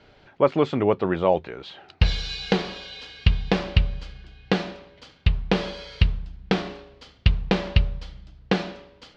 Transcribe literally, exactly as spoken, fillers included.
Let's listen to what the result is.